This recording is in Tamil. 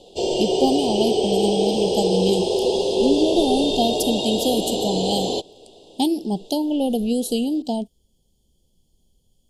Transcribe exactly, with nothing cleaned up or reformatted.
இப்போவுமே அவாய்ட் பண்ணி தான் மாதிரி இருக்காதீங்க. உங்களோட ஓன் தாட்ஸ் அண்ட் திங்ஸை வச்சுக்கோங்க. அண்ட் மற்றவங்களோட வியூஸையும் தாட்